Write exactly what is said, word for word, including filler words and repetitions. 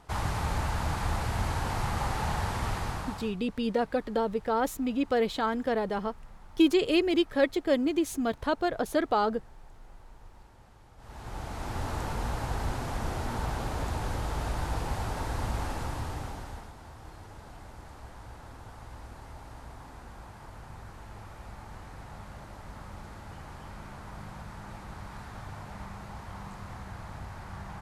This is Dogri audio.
जीडीपी दा घटदा विकास मिगी परेशान करा दा हा की जे एह् मेरी खर्च करने दी समर्था पर असर पाग।